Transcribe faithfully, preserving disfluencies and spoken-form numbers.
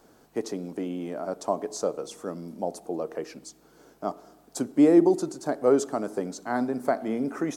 hitting the uh, target servers from multiple locations. Now, to be able to detect those kind of things, and in fact the increased